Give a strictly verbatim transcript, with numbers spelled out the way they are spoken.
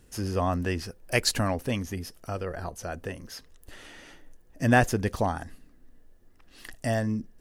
is on these external things, these other outside things. And that's a decline. And